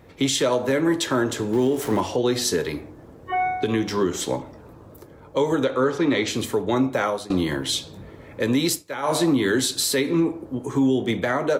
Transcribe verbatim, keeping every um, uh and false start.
He shall then return to rule from a holy city, the New Jerusalem, over the earthly nations for one thousand years. And these thousand years, Satan, who will be bound up